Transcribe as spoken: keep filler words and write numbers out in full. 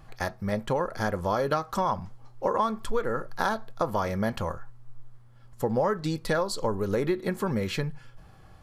at mentor at avaya dot com or on Twitter at avaya mentor. For more details or related information,